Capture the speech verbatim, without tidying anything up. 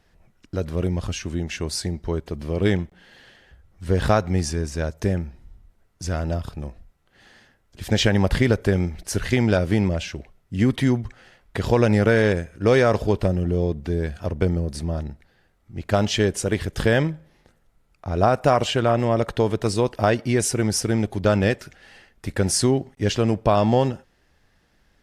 לדברים החשובים שעושים פה את הדברים, ואחד מזה זה אתם, זה אנחנו. לפני שאני מתחיל, אתם צריכים להבין משהו. יוטיוב, ככל הנראה, לא יערכו אותנו לעוד uh, הרבה מאוד זמן. מכאן שצריך אתכם, על האתר שלנו, על הכתובת הזאת, איי אי עשרים עשרים נקודה נט, תיכנסו, יש לנו פעמון